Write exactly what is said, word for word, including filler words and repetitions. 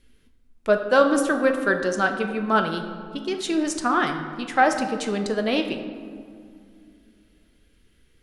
But though Mister Whitford does not give you money, he gives you his time. He tries to get you into the Navy.